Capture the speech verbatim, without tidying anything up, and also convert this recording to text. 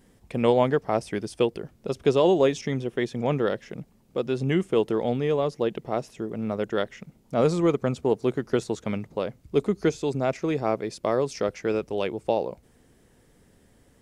can no longer pass through this filter. That's because all the light streams are facing one direction, but this new filter only allows light to pass through in another direction. Now this is where the principle of liquid crystals come into play. Liquid crystals naturally have a spiral structure that the light will follow.